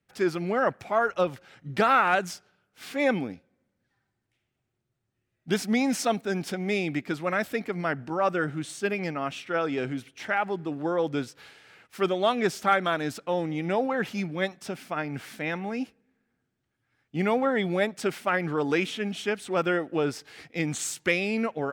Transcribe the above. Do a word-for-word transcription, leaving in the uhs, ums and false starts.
baptism, we're a part of God's family. This means something to me because when I think of my brother who's sitting in Australia, who's traveled the world as, for the longest time on his own, you know where he went to find family? You know where he went to find relationships, whether it was in Spain or